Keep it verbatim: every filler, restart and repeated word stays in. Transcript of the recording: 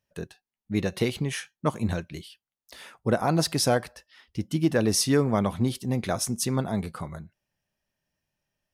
weder technisch noch inhaltlich. Oder anders gesagt, die Digitalisierung war noch nicht in den Klassenzimmern angekommen.